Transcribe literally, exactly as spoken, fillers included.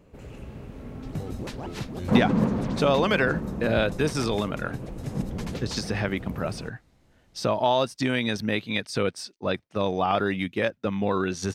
Yeah. So a limiter, uh, this is a limiter. It's just a heavy compressor. So all it's doing is making it so it's like the louder you get, the more resistance